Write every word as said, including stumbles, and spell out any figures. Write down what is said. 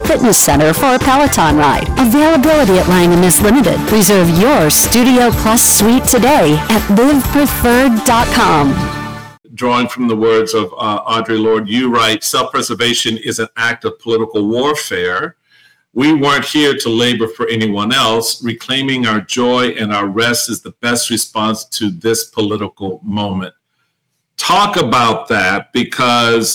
Fitness Center for a Peloton ride. Availability at Langham is limited. Reserve your Studio Plus suite today at live preferred dot com. Drawing from the words of uh, Audre Lorde, you write, self-preservation is an act of political warfare. We weren't here to labor for anyone else. Reclaiming our joy and our rest is the best response to this political moment. Talk about that, because